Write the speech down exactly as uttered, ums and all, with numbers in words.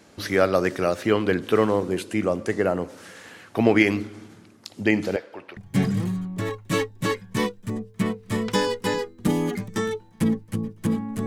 La declaración del trono de estilo antequerano como bien de interés cultural.